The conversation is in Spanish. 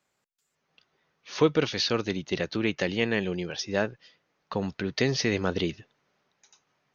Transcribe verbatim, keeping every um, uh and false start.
Fue profesor de literatura italiana en la Universidad Complutense de Madrid.